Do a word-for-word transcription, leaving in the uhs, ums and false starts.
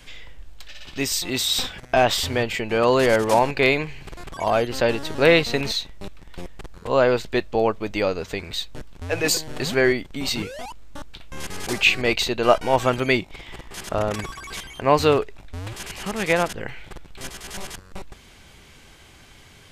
This is, as mentioned earlier, a ROM game I decided to play since, well, I was a bit bored with the other things. And this is very easy, which makes it a lot more fun for me. Um, and also, how do I get up there?